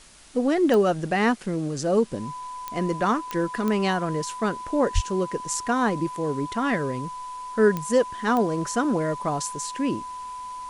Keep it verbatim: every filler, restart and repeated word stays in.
The window of the bathroom was open, and the doctor, coming out on his front porch to look at the sky before retiring, heard Zip howling somewhere across the street.